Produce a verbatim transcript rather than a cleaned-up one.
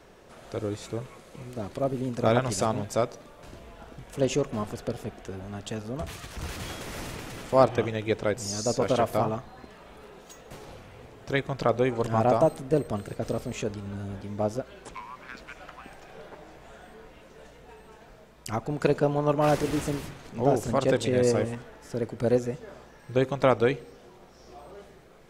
teroristul. Da, probabil intră. Care nu s-a anunțat. Flash oricum a fost perfect în acea zonă. Foarte da. bine Get Right. I-a dat toată rafala. trei contra doi vor mata. A ratat Delpan, cred că a tras un shot din, din bază. Acum cred că în mod normal ar trebui să, oh, da, să încerce bine, să recupereze. doi contra doi.